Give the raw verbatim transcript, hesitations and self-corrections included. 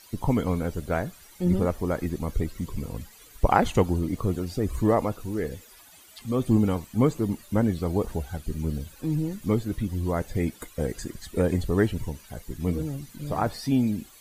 to comment on as a guy mm-hmm. because I feel like, is it my place to comment on? But I struggle with it because, as I say, throughout my career, most women, I've, most of the managers I've worked for have been women. Mm-hmm. Most of the people who I take uh, ex- uh, inspiration from have been women. Mm-hmm. Yeah. So I've seen